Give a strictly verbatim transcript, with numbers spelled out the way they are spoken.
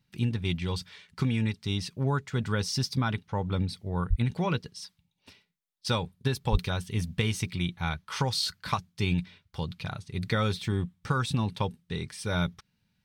individuals, communities, or to address systematic problems or inequalities. So this podcast is basically a cross-cutting podcast. It goes through personal topics, uh,